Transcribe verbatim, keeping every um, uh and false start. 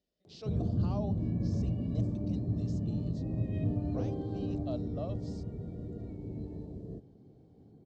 Show you how significant this is. Write me a love